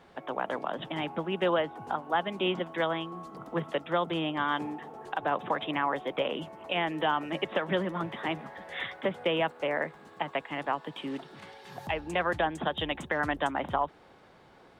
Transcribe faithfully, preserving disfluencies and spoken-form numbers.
what the weather was. And I believe it was eleven days of drilling, with the drill being on about fourteen hours a day. And um, it's a really long time to stay up there at that kind of altitude. I've never done such an experiment on myself.